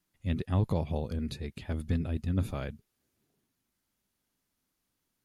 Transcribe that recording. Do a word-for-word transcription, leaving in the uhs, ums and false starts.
and alcohol intake have been identified.